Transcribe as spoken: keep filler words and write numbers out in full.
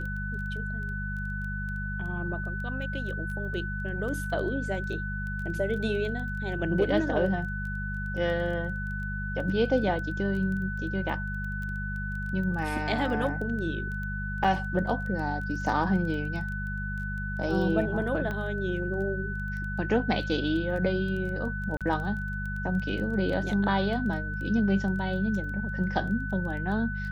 Gì trước ta? Ờ, mà còn có mấy cái vụ phân biệt đối xử thì sao chị? Làm sao để deal với nó? Hay là mình Bị quýnh đối nó xử luôn? hả? Ờ, trộm vía tới giờ chị chưa chị chưa gặp. Nhưng Em thấy bên Úc mà cũng nhiều. à, bên Úc là chị sợ hơi nhiều nha. Tại Ờ, vì bên hồi, bên Úc hồi, là hơi nhiều luôn. hồi trước mẹ chị đi Úc một lần á, xong kiểu đi ở Dạ. sân bay á, mà kiểu nhân viên sân bay nó nhìn rất là khinh khỉnh, xong rồi nó